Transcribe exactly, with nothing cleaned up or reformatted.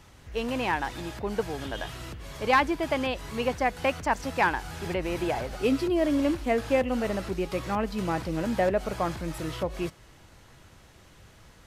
എങ്ങനെയാണ് ഇനി കൊണ്ടുപോകുന്നത്? രാജ്യത്തെ തന്നെ മികച്ച ടെക് ചർച്ചയ്ക്കാണ് ഇവിടെ വേദിയായത്. എഞ്ചിനീയറിംഗിലും ഹെൽത്ത് കെയറിലും വരുന്ന പുതിയ ടെക്നോളജി മാറ്റങ്ങളും ഡെവലപ്പർ കോൺഫറൻസിൽ ഷോക്കേസ്